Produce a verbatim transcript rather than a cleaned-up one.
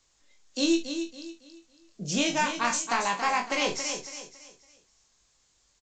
y llega hasta la cala tres.